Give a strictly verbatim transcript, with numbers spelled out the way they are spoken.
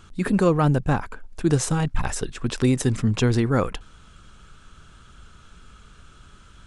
You can go around the back, through the side passage which leads in from Jersey Road.